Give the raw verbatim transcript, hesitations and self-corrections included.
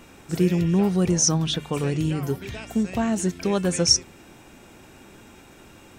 abrir um novo horizonte colorido com quase todas as